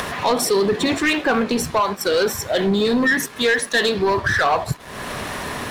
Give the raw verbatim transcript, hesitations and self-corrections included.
Also, the tutoring committee sponsors a numerous peer study workshops